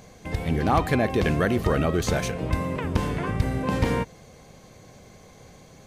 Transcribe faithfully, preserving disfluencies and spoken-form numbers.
And you're now connected and ready for another session.